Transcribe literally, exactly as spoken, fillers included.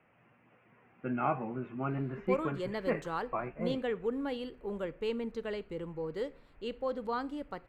பொருள் என்னவென்றால், நீங்கள் உண்மையில் உங்கள் பேமெண்ட்டுகளை பெறும்போது இப்போது வாங்கிய பற்று